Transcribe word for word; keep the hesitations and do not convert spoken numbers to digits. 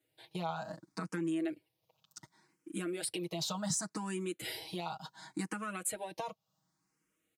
ja, tota niin, ja myöskin miten somessa toimit. Ja, ja tavallaan, että se voi tarkoittaa